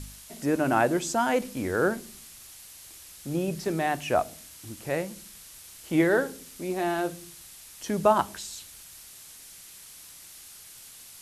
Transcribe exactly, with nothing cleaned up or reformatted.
on either side here need to match up, okay? Here we have two box.